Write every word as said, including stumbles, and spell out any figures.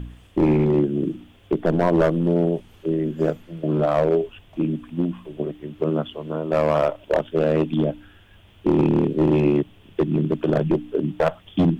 Eh, estamos hablando eh, de acumulados que incluso, por ejemplo, en la zona de la base aérea eh, de Teniente Pelayo Tapquín,